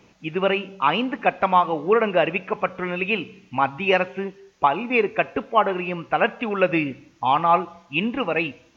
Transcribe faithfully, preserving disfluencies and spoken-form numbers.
இதுவரை ஐந்து கட்டமாக ஊரடங்கு அறிவிக்கப்பட்டுள்ள நிலையில் மத்திய அரசு பல்வேறு கட்டுப்பாடுகளையும் தளர்த்தியுள்ளது. ஆனால் இன்று வரை